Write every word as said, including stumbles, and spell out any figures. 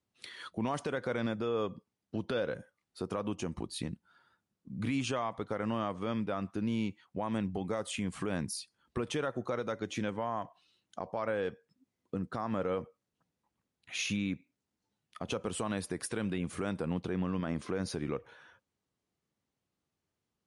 Cunoașterea care ne dă putere, să traducem puțin. Grija pe care noi avem de a întâlni oameni bogați și influenți. Plăcerea cu care dacă cineva apare în cameră și acea persoană este extrem de influentă, nu trăim în lumea influencerilor,